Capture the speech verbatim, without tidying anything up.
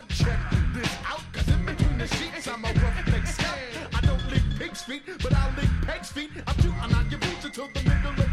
Check this out, cause in between the sheets I'm a rough neck scout. I don't lick pig's feet, but I lick peg's feet. I'm shooting on your boots until the middle of